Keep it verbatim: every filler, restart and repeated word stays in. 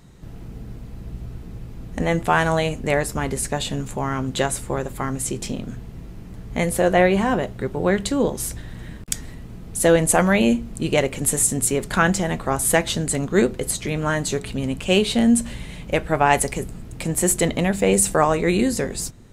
And then finally, there's my discussion forum just for the pharmacy team. And so there you have it, Group-Aware tools. So in summary, you get a consistency of content across sections and group. It streamlines your communications. It provides a co- consistent interface for all your users.